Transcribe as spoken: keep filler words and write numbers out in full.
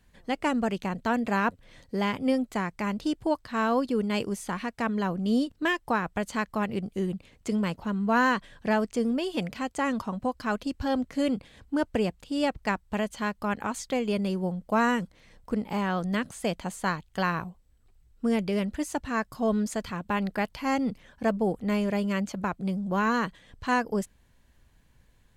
และการบริการต้อนรับและเนื่องจากการที่พวกเขาอยู่ในอุตสาหกรรมเหล่านี้มากกว่าประชากรอื่นๆจึงหมายความว่าเราจึงไม่เห็นค่าจ้างของพวกเขาที่เพิ่มขึ้นเมื่อเปรียบเทียบกับประชากรออสเตรเลียในวงกว้างคุณแอลนักเศรษฐศาสตร์กล่าวเมื่อเดือนพฤษภาคมสถาบันแกรทเทนระบุในรายงานฉบับหนึ่งว่าภาคอุต